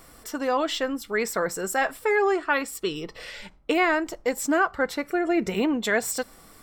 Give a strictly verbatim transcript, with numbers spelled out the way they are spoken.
to the ocean's resources at fairly high speed, and it's not particularly dangerous to